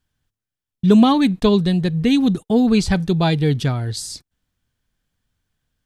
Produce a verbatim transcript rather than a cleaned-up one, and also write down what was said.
Lumawig told them that they would always have to buy their jars.